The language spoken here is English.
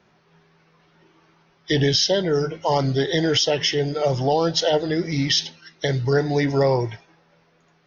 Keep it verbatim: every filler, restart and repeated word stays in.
It is centred on the intersection of Lawrence Avenue East and Brimley Road.